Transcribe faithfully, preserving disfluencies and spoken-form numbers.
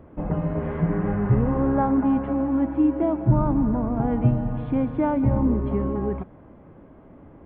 流浪的足迹在荒漠里写下永久的